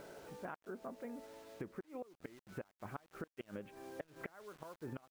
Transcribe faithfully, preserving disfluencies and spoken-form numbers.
attack or something. So pretty low base attack, but high crit damage, and the Skyward Harp is not